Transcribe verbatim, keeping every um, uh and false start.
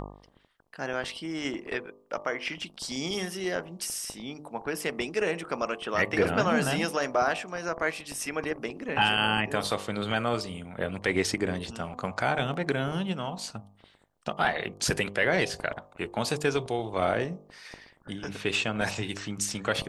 Cara, eu acho que é a partir de quinze a vinte e cinco, uma coisa assim, é bem grande o camarote lá. É Tem os grande, né? menorzinhos lá embaixo, mas a parte de cima ali é bem grande. Ah, então eu só fui nos menorzinhos. Eu não peguei esse grande, Uhum. então. Então, caramba, é grande, nossa. Então, ah, é, você tem que pegar esse, cara. Porque com certeza o povo vai e fechando ali vinte e cinco, acho que